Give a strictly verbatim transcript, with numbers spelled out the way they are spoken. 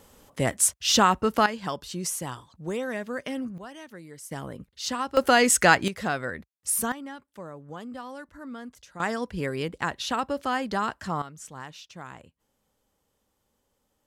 fits. Shopify helps you sell wherever and whatever you're selling. Shopify's got you covered. Sign up for a one dollar per month trial period at shopify dot com slash try.